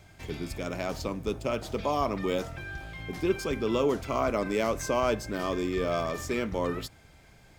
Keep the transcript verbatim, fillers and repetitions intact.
because it's got to have something to touch the bottom with. It looks like the lower tide on the outsides now, the uh, sandbars